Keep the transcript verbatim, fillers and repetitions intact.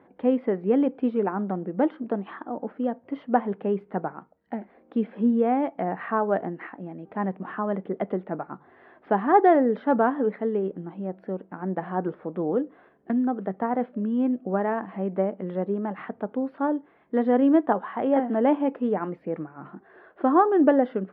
كيسز يلي بتيجي لعندهم ببلشوا بدهم يحققوا فيها بتشبه الكيس تبعها أه. كيف هي حاول يعني كانت محاولة القتل تبعها. فهذا الشبه بيخلي انه هي تصير عندها هذا الفضول انه بدها تعرف مين وراء هيدا الجريمة لحتى توصل لجريمتها وحقيقة انه ليه هيك هي عم يصير معها. فهون بنبلش